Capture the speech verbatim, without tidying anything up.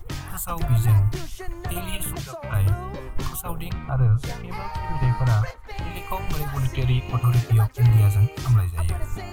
फोसाव बिजों टेली सुंदरथाय फोसावदिं आरो बेबादि बिलाइफोरा टेलिकम रेगुलेटरि अथ'रिटि अफ इन्डियाजों सामलायजायो।